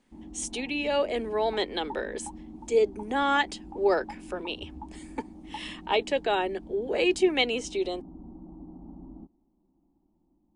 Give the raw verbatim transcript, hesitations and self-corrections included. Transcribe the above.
studio enrollment numbers did not work for me. I took on way too many students.